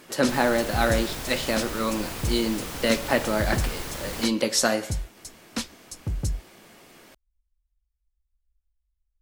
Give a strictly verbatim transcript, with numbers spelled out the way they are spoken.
Tymheredd ar ei uchaf rhwng un deg pedwar ac un deg saith.